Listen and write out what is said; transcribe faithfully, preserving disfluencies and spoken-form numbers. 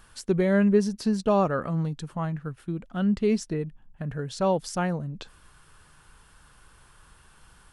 The Baron visits his daughter only to find her food untasted and herself silent.